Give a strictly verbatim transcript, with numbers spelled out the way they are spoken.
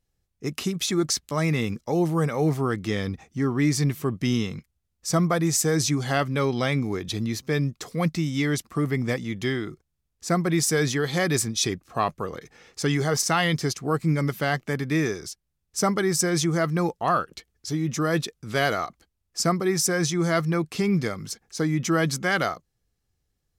It keeps you explaining over and over again your reason for being. Somebody says you have no language, and you spend twenty years proving that you do. Somebody says your head isn't shaped properly, so you have scientists working on the fact that it is. Somebody says you have no art, so you dredge that up. Somebody says you have no kingdoms, so you dredge that up.